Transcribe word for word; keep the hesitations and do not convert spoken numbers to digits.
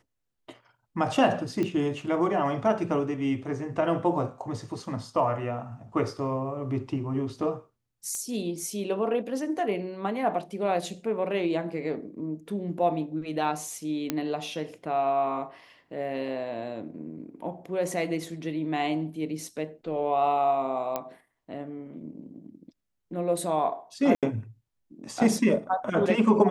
Ma certo, sì, ci, ci lavoriamo. In pratica lo devi presentare un po' co- come se fosse una storia. È questo l'obiettivo, giusto? Sì, sì, lo vorrei presentare in maniera particolare, cioè poi vorrei anche che mh, tu un po' mi guidassi nella scelta, ehm, oppure se hai dei suggerimenti rispetto a, ehm, non lo so, Sì, a, a sì, sì. Allora, ti sfumature. dico come